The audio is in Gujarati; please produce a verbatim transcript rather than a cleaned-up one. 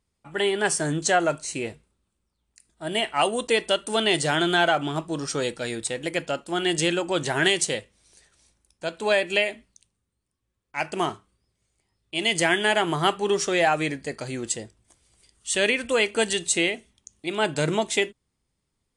આપણે એના સંચાલક છીએ અને આવું તે તત્વને જાણનારા મહાપુરુષોએ કહ્યું છે. એટલે કે તત્વને જે લોકો જાણે છે, તત્વ એટલે આત્મા, એને જાણનારા મહાપુરુષોએ આવી રીતે કહ્યું છે. શરીર તો એક જ છે, એમાં ધર્મક્ષેત્ર